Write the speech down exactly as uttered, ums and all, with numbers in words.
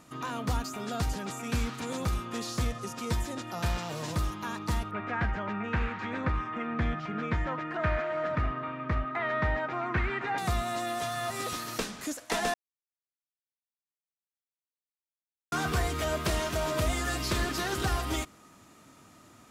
I watch the love turn see-through. This shit is getting old. I act like I don't need you, and you treat me so cold every day. Cause every I wake up and the way that you just love me.